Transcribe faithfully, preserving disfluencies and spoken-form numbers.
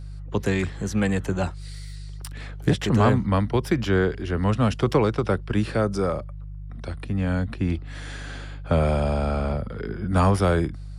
po tej zmene teda? Vieš čo, mám, mám pocit, že, že možno až toto leto tak prichádza taký nejaký uh, naozaj